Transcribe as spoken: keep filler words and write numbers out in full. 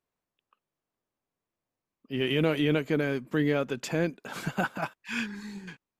You, you're not you're not gonna bring out the tent?